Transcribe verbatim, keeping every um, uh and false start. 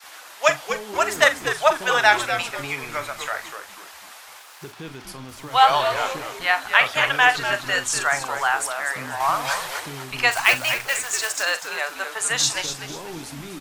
What what what is that? What will it actually mean if the Union goes on strike? The pivots on the threat. Well, yeah, I can't imagine that this strike will last very long, because I think this is just a, you know, the positioning.